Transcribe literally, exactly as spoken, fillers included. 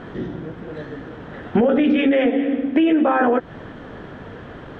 मोदी जी ने तीन बार